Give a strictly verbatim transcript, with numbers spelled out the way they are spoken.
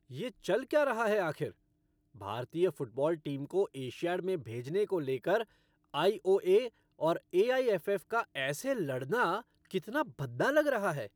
ये चल क्या रहा है आखिर? भारतीय फ़ुटबॉल टीम को एशियाड में भेजने को लेकर आई ओ ए और ए आई एफ़ एफ़ का ऐसे लड़ना कितना भद्दा लग रहा है।